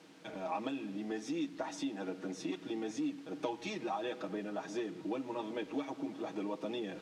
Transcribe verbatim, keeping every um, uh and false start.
عمل لمزيد تحسين هذا التنسيق، لمزيد توطيد العلاقه بين الاحزاب والمنظمات وحكومه الوحده الوطنيه